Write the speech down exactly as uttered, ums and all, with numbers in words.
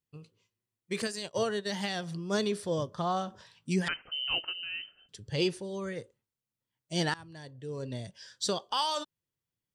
Because in order to have money for a car, you have to pay for it. And I'm not doing that. So all